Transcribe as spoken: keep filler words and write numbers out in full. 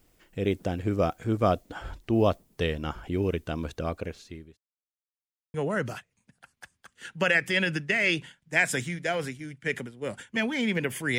erittäin hyvä, hyvä tuotteena juuri tämmöistä aggressiivista. Don't worry about it. But at the end of the day, that's a huge, that was a huge pickup as well. Man, we ain't even a free